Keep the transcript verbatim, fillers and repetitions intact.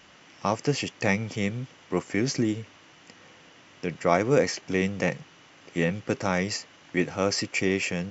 after she thanked him profusely, the driver explained that he empathised with her situation